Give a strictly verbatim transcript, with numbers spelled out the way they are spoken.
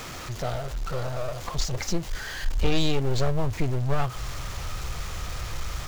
constructive. Et nous avons pu le voir